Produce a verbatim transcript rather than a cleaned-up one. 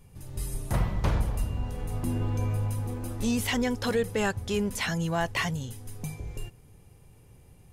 이 사냥터를 빼앗긴 장이와 단이